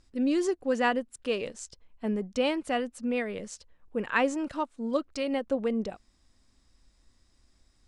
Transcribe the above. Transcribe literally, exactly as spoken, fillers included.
The music was at its gayest, and the dance at its merriest, when Eisenkopf looked in at the window.